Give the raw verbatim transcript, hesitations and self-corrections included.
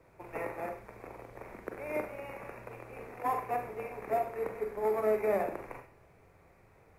seventeen seventy-six over again.